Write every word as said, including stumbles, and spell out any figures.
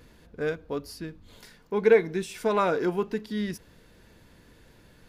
É, pode ser. Ô, Greg, deixa eu te falar, eu vou ter que...